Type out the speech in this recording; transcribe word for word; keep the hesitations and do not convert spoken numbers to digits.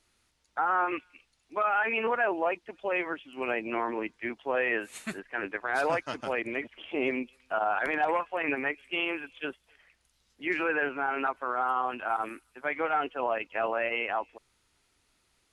Um, well, I mean, what I like to play versus what I normally do play is, is kind of different. I like to play mixed games. Uh, I mean, I love playing the mixed games. It's just, usually there's not enough around. Um, if I go down to, like, L A, I'll play